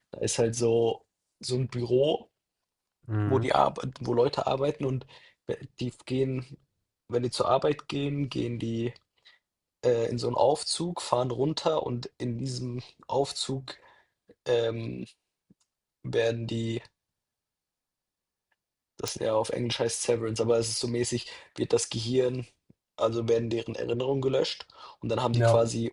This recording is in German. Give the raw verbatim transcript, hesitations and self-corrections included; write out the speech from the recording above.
Da ist halt so, so ein Büro, wo Mhm. die Arbe wo Leute arbeiten und we- die gehen, wenn die zur Arbeit gehen, gehen die äh, in so einen Aufzug, fahren runter und in diesem Aufzug ähm, werden die, das ja auf Englisch heißt Severance, aber es ist so mäßig, wird das Gehirn, also werden deren Erinnerungen gelöscht und dann haben die Ja. quasi